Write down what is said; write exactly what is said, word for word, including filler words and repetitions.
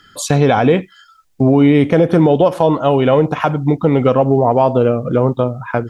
تسهل عليه. وكانت الموضوع فان قوي، لو انت حابب ممكن نجربه مع بعض، لو, لو انت حابب.